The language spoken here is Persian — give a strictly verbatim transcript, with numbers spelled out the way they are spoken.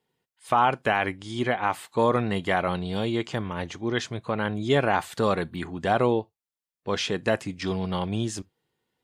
فرد درگیر افکار و نگرانی‌هاییه که مجبورش میکنن یه رفتار بیهوده رو با شدتی جنون‌آمیز